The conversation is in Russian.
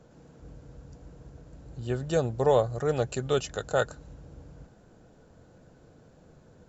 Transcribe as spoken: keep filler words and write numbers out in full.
евген бро рынок и дочка как